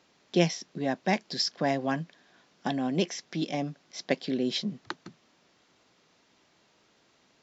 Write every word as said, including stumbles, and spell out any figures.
Guess we are back to square one on our next P M speculation.